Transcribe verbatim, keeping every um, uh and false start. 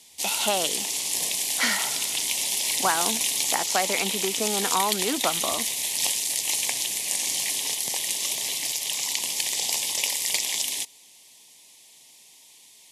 Hey. Well, that's why they're introducing an all-new Bumble.